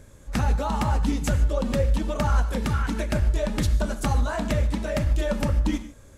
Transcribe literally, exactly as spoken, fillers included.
धागा आगी जटोले की बरात, किते कट्टे पिस्टल चालेंगे, किते एक के वोटी